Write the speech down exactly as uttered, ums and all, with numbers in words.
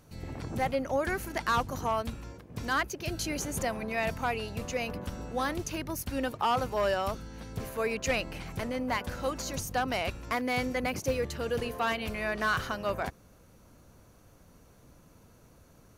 that in order for the alcohol not to get into your system when you're at a party, you drink one tablespoon of olive oil before you drink, and then that coats your stomach, and then the next day you're totally fine and you're not hungover.